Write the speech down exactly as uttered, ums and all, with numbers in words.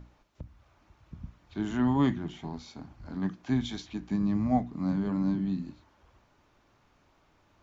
Ты же выключился. Электрический ты не мог, наверное, видеть.